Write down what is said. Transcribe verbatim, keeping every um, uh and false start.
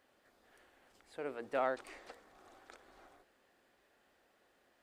sort of a dark